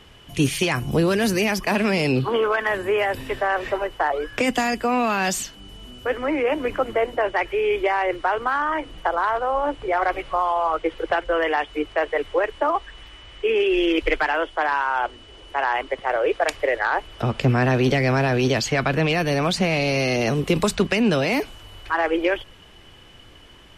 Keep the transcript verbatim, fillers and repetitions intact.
Ticia. Muy buenos días, Carmen. Muy buenos días, ¿qué tal? ¿Cómo estáis? ¿Qué tal? ¿Cómo vas? Pues muy bien, muy contentos aquí ya en Palma, instalados y ahora mismo disfrutando de las vistas del puerto y preparados para, para empezar hoy, para estrenar. Oh, qué maravilla, qué maravilla. Sí, aparte, mira, tenemos eh, un tiempo estupendo, ¿eh? Maravilloso.